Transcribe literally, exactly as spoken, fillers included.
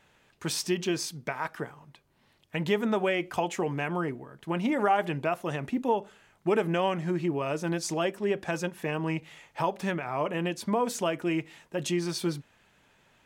prestigious background. And given the way cultural memory worked, when he arrived in Bethlehem, people would have known who he was, and it's likely a peasant family helped him out, and it's most likely that Jesus was